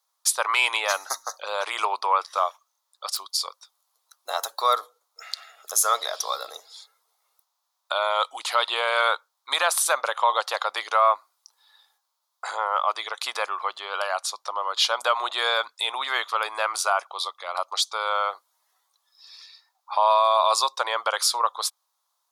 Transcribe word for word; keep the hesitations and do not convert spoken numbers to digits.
miszter Manian uh, reloadolta a cuccot. De hát akkor ezzel meg lehet oldani. Uh, úgyhogy uh, mire ezt az emberek hallgatják, addigra addigra kiderül, hogy lejátszottam-e vagy sem, de amúgy én úgy vagyok vele, hogy nem zárkozok el. Hát most ha az ottani emberek szórakoztatnak